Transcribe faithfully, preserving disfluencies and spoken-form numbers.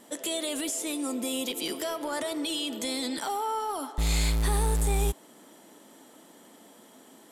Look at every single need. If you got what I need, then oh, I'll take